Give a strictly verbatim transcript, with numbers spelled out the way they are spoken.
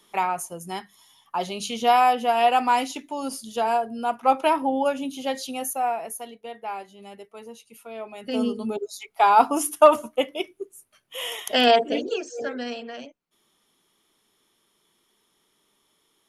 praças, né? A gente já, já era mais, tipo, já na própria rua a gente já tinha essa, essa liberdade, né? Depois acho que foi aumentando Sim. o número de carros, talvez. É, tem isso também, né?